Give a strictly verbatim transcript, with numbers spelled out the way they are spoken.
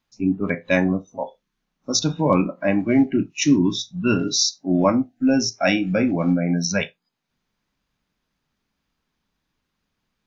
into rectangular form. First of all, I am going to choose this one plus I by one minus I.